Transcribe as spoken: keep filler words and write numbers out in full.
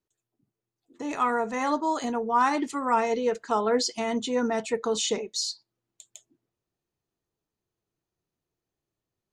They are available in a wide variety of colors and geometrical shapes.